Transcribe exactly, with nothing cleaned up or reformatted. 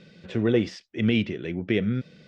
to release immediately would be a